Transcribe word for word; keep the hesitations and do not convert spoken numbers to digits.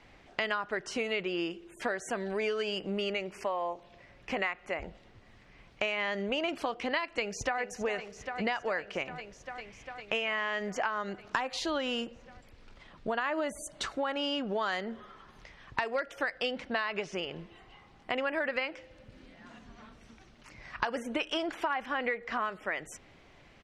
an opportunity for some really meaningful connecting. And meaningful connecting starts with networking. And um, actually, when I was twenty-one, I worked for Inc magazine. Anyone heard of Inc? I was at the Inc five hundred conference.